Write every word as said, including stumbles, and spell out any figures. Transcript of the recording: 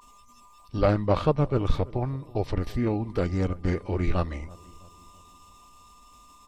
La embajada del Japón ofreció un taller de origami.